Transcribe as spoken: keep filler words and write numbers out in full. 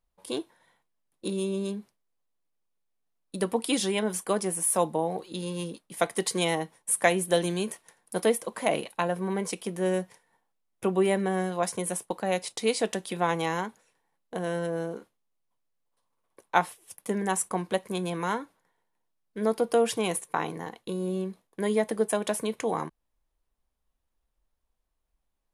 i, i dopóki żyjemy w zgodzie ze sobą i, i faktycznie sky is the limit, no to jest okej, okay, ale w momencie, kiedy próbujemy właśnie zaspokajać czyjeś oczekiwania, yy, a w tym nas kompletnie nie ma, no to to już nie jest fajne. I, no i ja tego cały czas nie czułam.